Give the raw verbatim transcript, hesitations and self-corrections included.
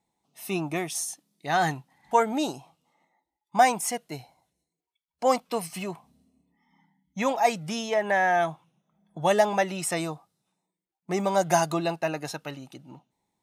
fingers. Yan. For me, mindset eh. Point of view. Yung idea na walang mali sa'yo. May mga gago lang talaga sa paligid mo.